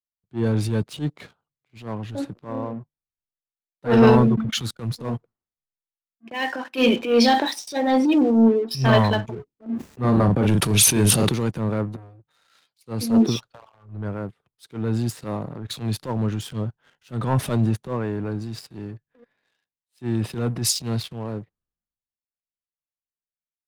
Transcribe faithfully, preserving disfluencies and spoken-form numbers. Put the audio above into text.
Pays asiatique, genre, je sais pas, OK. Thaïlande ou Hem quelque chose comme ça. D'accord. Tu es tu es déjà parti en Asie ou ça s'arrête là Non, pour du l'instant? non, non, pas du tout. C'est ça a toujours été un rêve de ça ça a toujours Oui. été un de mes rêves. Parce que l'Asie, ça avec son histoire, moi je suis un je suis un grand fan d'histoire et l'Asie, c'est c'est c'est la destination rêve.